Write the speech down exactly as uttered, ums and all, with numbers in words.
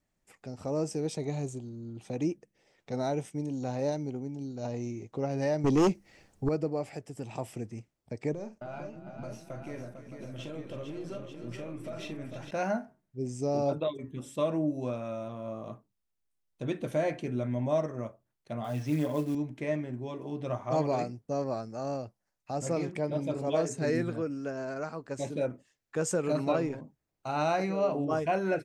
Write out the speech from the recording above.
كان خلاص يا باشا جهز الفريق، كان عارف مين اللي هيعمل ومين اللي هي كل واحد هيعمل ايه. وبدأ بقى في حتة الحفر دي، فاكرها؟ آه، بس فاكرها لما شالوا الترابيزه وشالوا الفرش من تحتها بالظبط. وبداوا يكسروا. آه، طب انت فاكر لما مره كانوا عايزين يقعدوا يوم كامل جوه الاوضه راح عملوا طبعا ايه؟ طبعا اه. حصل فاكر كان كسر خلاص ميه هيلغوا ال- راحوا كسر. كسر كسر كسر المية. ايوه، المية وخلى